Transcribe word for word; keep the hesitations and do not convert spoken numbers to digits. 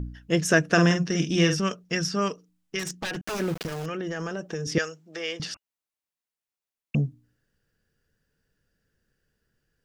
Exactamente, y eso, eso es parte de lo que a uno le llama la atención de ellos.